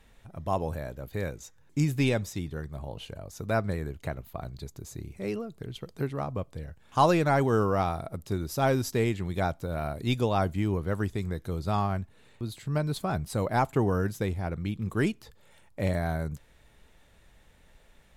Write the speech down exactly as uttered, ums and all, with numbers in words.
a bobblehead of his. He's the M C during the whole show, so that made it kind of fun just to see, hey, look, there's there's Rob up there. Holly and I were uh, up to the side of the stage, and we got uh, eagle-eye view of everything that goes on. It was tremendous fun. So afterwards, they had a meet and greet, and